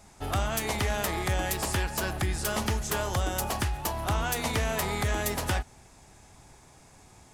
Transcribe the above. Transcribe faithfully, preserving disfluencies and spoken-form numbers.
Ай-яй-яй, сердце ты замучила.